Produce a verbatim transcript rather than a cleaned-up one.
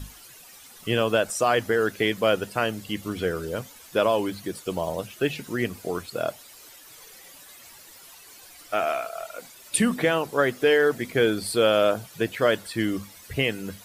you know, that side barricade by the timekeeper's area. That always gets demolished. They should reinforce that. Uh, two count right there because uh, they tried to pin